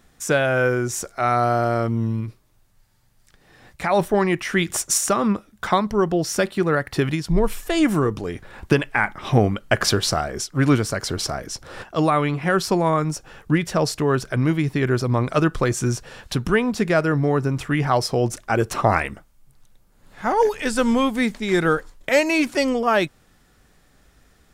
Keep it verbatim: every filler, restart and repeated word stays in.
says, um, California treats some comparable secular activities more favorably than at-home exercise, religious exercise, allowing hair salons, retail stores, and movie theaters, among other places, to bring together more than three households at a time. How is a movie theater anything like